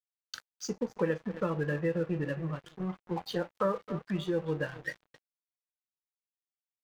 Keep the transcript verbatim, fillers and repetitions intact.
C'est pourquoi la plupart de la verrerie de laboratoire contient un ou plusieurs rodades.